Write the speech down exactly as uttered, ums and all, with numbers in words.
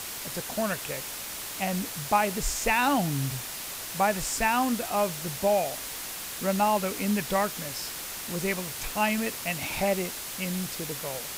It's a corner kick. And by the sound, by the sound of the ball, Ronaldo in the darkness was able to time it and head it into the goal.